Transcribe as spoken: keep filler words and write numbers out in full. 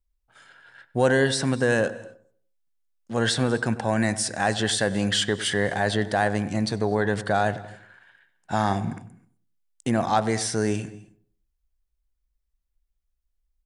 What are some of the what are some of the components as you're studying scripture, as you're diving into the Word of God? Um, you know, obviously,